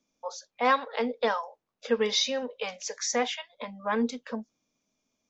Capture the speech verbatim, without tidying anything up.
M and L to resume in succession and run to completion.